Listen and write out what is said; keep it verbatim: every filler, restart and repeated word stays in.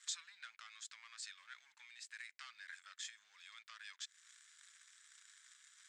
Vesa Lindan kannustamana silloinen ulkoministeri Tanner hyväksyi Vuolijoen tarjouksen.